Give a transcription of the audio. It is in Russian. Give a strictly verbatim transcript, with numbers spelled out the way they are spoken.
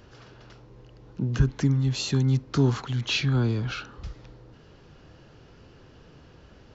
да ты мне все не то включаешь